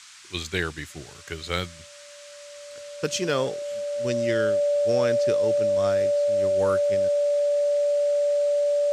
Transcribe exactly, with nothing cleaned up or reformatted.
was there before, because I. But you know, when you're going to open mics and you're working.